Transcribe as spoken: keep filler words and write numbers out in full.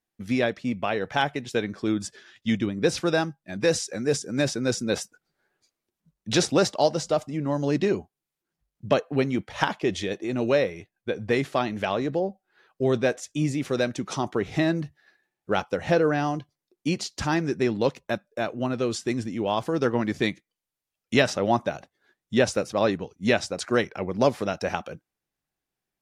V I P buyer package that includes you doing this for them and this and this and this and this and this. Just list all the stuff that you normally do. But when you package it in a way that they find valuable or that's easy for them to comprehend, wrap their head around, each time that they look at, at one of those things that you offer, they're going to think, yes, I want that. Yes, that's valuable. Yes, that's great. I would love for that to happen.